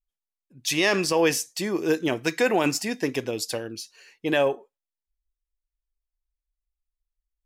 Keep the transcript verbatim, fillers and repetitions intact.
G Ms always do, you know, the good ones do think in those terms. You know,